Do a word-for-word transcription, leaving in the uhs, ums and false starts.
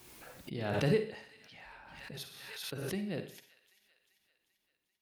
Yeah, that it. Yeah, it's the thing that